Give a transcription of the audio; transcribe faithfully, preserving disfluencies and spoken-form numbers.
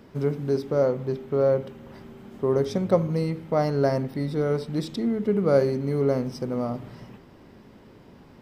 Despite production company Fine Line Features distributed by New Line Cinema.